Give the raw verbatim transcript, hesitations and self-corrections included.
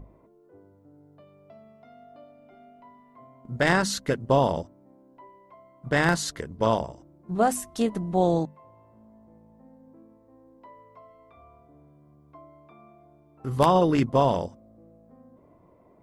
Basketball. Basketball. Баскетбол. Volleyball.